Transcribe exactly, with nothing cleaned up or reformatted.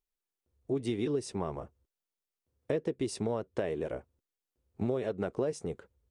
Удивилась мама. Это письмо от Тайлера. Мой одноклассник,